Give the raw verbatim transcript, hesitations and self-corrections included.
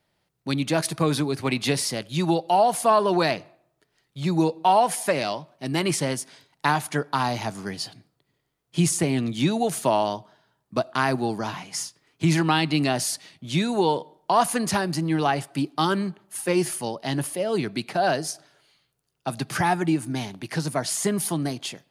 when you juxtapose it with what he just said, you will all fall away. You will all fail. And then he says, after I have risen. He's saying, you will fall, but I will rise. He's reminding us, you will oftentimes in your life be unfaithful and a failure because of depravity of man, because of our sinful nature.